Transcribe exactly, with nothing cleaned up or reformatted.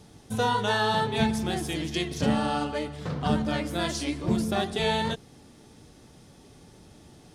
Stal nám, jak jsme si vždy přáli, a tak z našich ústatěn